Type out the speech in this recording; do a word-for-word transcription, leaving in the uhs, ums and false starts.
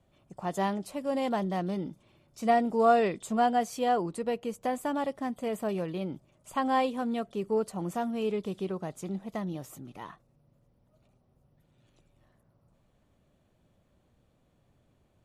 가장 최근의 만남은 지난 구월 중앙아시아 우즈베키스탄 사마르칸트에서 열린 상하이 협력기구 정상회의를 계기로 가진 회담이었습니다.